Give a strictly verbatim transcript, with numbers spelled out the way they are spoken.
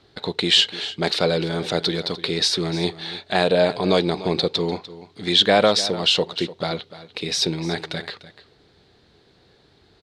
is megfelelően fel tudjatok készülni erre a nagynak mondható vizsgára, szóval sok tippel készülünk nektek.